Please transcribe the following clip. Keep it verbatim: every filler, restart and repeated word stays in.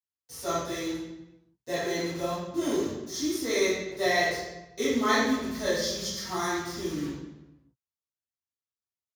something that made me go, hmm. She said that it might be because she's trying to